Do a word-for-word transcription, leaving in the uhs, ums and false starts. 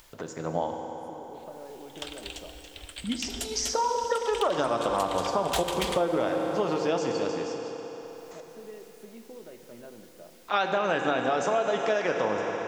ですけども、にせんさんびゃくえんぐらいじゃなかったかなと。しかもコップいっぱいぐらい。そうです、安いです、安いです。それで次放題とかになるんですか？あ、ダメなんです、ダメです。その間いっかいだけだと思うんです。